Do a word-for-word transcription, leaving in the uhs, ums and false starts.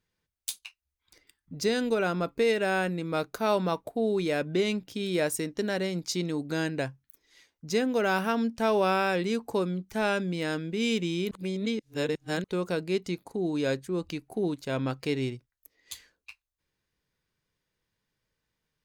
Jengo la Mapera ni makao makuu ya benki ya Centenary nchini Uganda. Jengo la Ham Tower liko mita mia mbili kutoka geti kuu ya chuo kikuu cha Makerere.